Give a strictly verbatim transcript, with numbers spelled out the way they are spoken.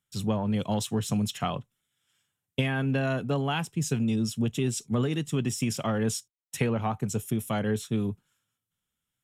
as well, and they also were someone's child. And uh, the last piece of news, which is related to a deceased artist, Taylor Hawkins of Foo Fighters, who